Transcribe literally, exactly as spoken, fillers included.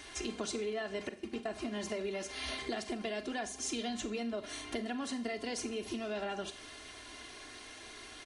y posibilidad de precipitaciones débiles. Las temperaturas siguen subiendo. Tendremos entre tres y diecinueve grados.